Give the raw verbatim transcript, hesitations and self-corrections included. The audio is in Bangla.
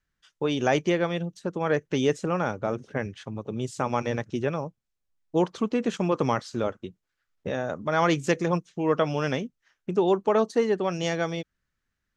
ওই লাইট ইয়াগামির হচ্ছে তোমার একটা ইয়ে ছিল না, গার্লফ্রেন্ড সম্ভবত মিস সামানে না কি যেন, ওর থ্রুতেই তো সম্ভবত মারছিল আর কি। আহ, মানে আমার এক্স্যাক্টলি এখন পুরোটা মনে নাই, কিন্তু ওর পরে হচ্ছে এই যে তোমার নিয়াগামি